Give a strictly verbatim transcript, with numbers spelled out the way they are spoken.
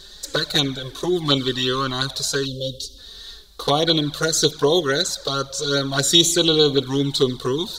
backend improvement video, and I have to say you made quite an impressive progress, but um, I see still a little bit room to improve.